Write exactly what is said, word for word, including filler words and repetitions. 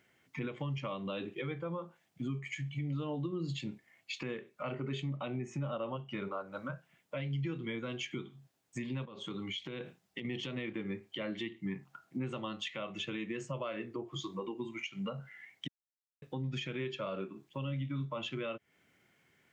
telefon çağındaydık. Evet ama biz o küçüklüğümüzden olduğumuz için işte arkadaşımın annesini aramak yerine anneme ben gidiyordum, evden çıkıyordum. Ziline basıyordum işte Emircan evde mi, gelecek mi, ne zaman çıkar dışarıya diye sabahleyin dokuzunda, dokuz buçuğunda onu dışarıya çağırıyordum. Sonra gidiyorduk başka bir